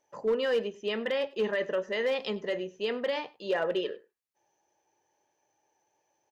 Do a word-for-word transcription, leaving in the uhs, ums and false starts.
junio y diciembre y retrocede entre diciembre y abril.